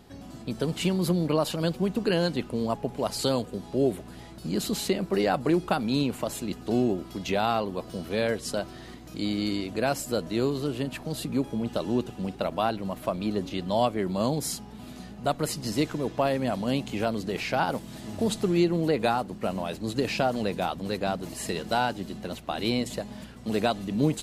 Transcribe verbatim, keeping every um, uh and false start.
Então tínhamos um relacionamento muito grande com a população, com o povo. E isso sempre abriu o caminho, facilitou o diálogo, a conversa. E graças a Deus a gente conseguiu, com muita luta, com muito trabalho, uma família de nove irmãos. Dá para se dizer que o meu pai e minha mãe, que já nos deixaram, construíram um legado para nós. Nos deixaram um legado, um legado de seriedade, de transparência, um legado de muito